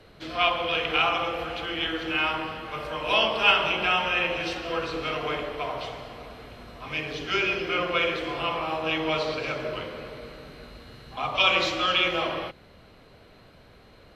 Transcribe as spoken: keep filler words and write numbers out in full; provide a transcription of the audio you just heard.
Probably out of it for two years now, but for a long time he dominated his sport as a middleweight boxer. I mean, as good in the middleweight as Muhammad Ali was as a heavyweight. My buddy's thirty and oh.